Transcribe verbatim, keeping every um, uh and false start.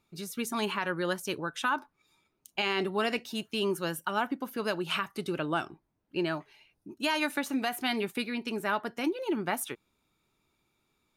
just recently had a real estate workshop. And one of the key things was a lot of people feel that we have to do it alone. You know, yeah, your first investment, you're figuring things out, but then you need investors.